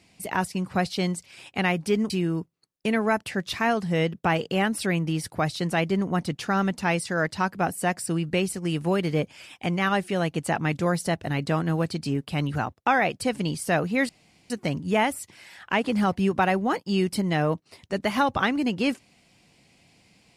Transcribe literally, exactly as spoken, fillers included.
asking questions, and I didn't do interrupt her childhood by answering these questions. I didn't want to traumatize her or talk about sex, so we basically avoided it. And now I feel like it's at my doorstep and I don't know what to do. Can you help? All right, Tiffany. So here's the thing. Yes, I can help you, but I want you to know that the help I'm going to give